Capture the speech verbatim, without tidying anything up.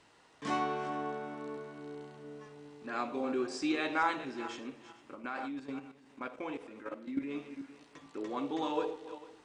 Now I'm going to a C add nine position, but I'm not using my pointing finger. I'm using the one below it